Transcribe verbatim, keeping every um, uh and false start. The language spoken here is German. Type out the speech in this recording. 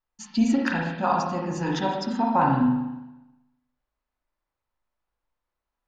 diese Kräfte aus der Gesellschaft zu verbannen.